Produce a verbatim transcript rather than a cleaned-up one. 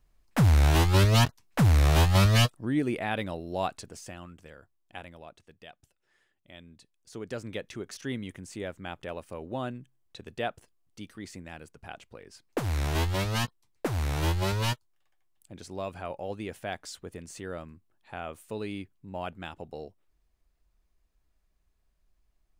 Really adding a lot to the sound there, adding a lot to the depth. And so it doesn't get too extreme. You can see I've mapped L F O one to the depth, decreasing that as the patch plays. I just love how all the effects within Serum have fully mod mappable